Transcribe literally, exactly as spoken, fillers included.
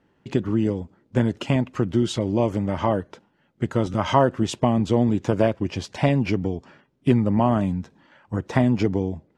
make it real, then it can't produce a love in the heart, because the heart responds only to that which is tangible in the mind, or tangible